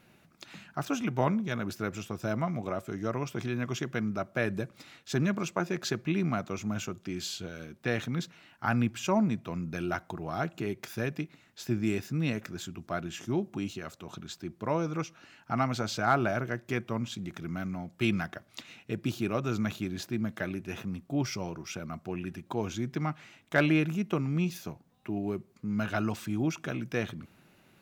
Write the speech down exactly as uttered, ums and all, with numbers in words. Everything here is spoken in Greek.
Αυτός λοιπόν, για να επιστρέψω στο θέμα, μου γράφει ο Γιώργος, το χίλια εννιακόσια πενήντα πέντε, σε μια προσπάθεια ξεπλήματος μέσω της ε, τέχνης, ανυψώνει τον Ντελακρουά και εκθέτει στη Διεθνή Έκθεση του Παρισιού, που είχε αυτό χρηστή πρόεδρος, ανάμεσα σε άλλα έργα και τον συγκεκριμένο πίνακα, επιχειρώντας να χειριστεί με καλλιτεχνικούς όρους ένα πολιτικό ζήτημα, καλλιεργεί τον μύθο του μεγαλοφιούς καλλιτέχνη.